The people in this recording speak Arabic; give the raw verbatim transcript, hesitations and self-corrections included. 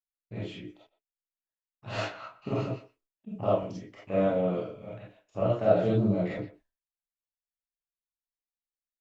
ماشي. هاقول لِك آآ اتفرّجت على فيلم كان